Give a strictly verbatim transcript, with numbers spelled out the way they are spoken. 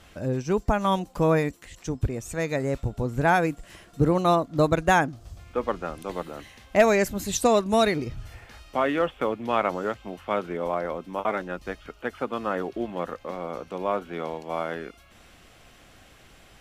županom kojeg ću prije svega lijepo pozdraviti. Bruno, dobar dan. Dobar dan, dobar dan. Evo, jesmo se što odmorili? Pa još se odmaramo, još smo u fazi ovaj, odmaranja, tek, tek sad onaj umor uh, dolazi ovaj,